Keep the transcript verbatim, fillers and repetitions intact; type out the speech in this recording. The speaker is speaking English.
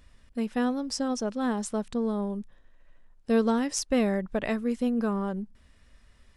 They found themselves at last left alone, their lives spared but everything gone.